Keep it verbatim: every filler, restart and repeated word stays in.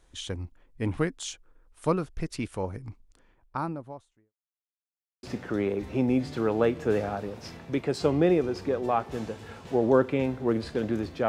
in which, full of pity for him, Anne of Austria to create. He needs to relate to the audience, because so many of us get locked into, we're working, we're just going to do this job.